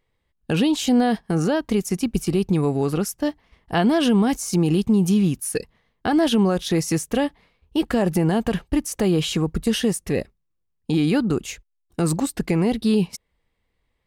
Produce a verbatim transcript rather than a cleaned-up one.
Женщина за тридцатипятилетнего возраста, она же мать семилетней девицы, она же младшая сестра и координатор предстоящего путешествия. Ее дочь. Сгусток энергии,